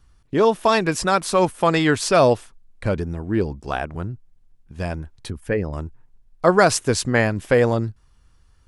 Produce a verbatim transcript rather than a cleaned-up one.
"You'll find it's not so funny yourself," cut in the real Gladwin. Then, to Phelan, "Arrest this man, Phelan."